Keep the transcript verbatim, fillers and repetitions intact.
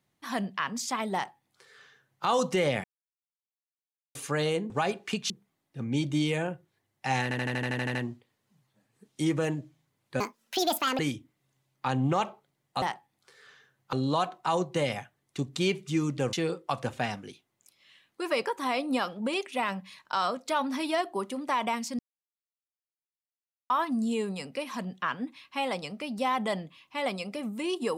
Hình ảnh sai lệch. Out there, friend, right picture, the media, and even the previous family are not a, a lot out there to give you the picture of the family. Quý vị có thể nhận biết rằng ở trong thế giới của chúng ta đang sinh có nhiều những cái hình ảnh hay là những cái gia đình hay là những cái ví dụ